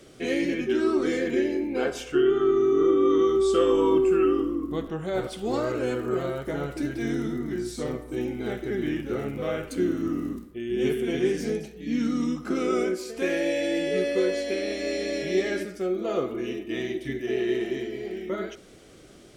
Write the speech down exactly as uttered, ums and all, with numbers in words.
Hate to do it in, that's true, so true. But perhaps whatever I've got to do is something that can be done by two. If it isn't, you could stay, you could stay. Yes, it's a lovely day today. But